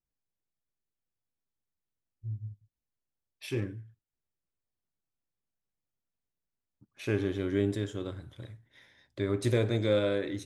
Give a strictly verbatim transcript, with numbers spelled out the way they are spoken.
嗯，是是是是，我觉得你这个说的很对。对，我记得那个以前